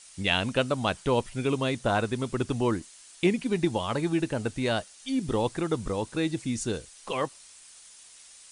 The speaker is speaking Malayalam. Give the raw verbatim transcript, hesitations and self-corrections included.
ഞാൻ കണ്ട മറ്റ് ഓപ്ഷനുകളുമായി താരതമ്യപ്പെടുത്തുമ്പോൾ എനിക്ക് വേണ്ടി വാടക വീട് കണ്ടെത്തിയ ഈ ബ്രോക്കറുടെ ബ്രോക്കറേജ് ഫീസ് കൊഴ